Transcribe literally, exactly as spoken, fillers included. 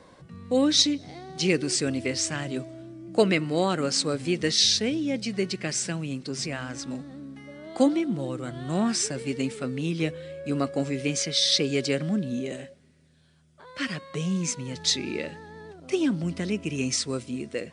Hoje, dia do seu aniversário, comemoro a sua vida cheia de dedicação e entusiasmo. Comemoro a nossa vida em família e uma convivência cheia de harmonia. Parabéns, minha tia. Tenha muita alegria em sua vida.